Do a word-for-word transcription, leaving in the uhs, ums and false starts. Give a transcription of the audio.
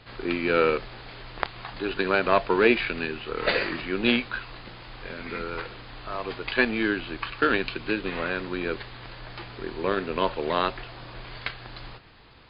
The uh, Disneyland operation is, uh, is unique, and uh, out of the ten years experience at Disneyland, we have we've learned an awful lot.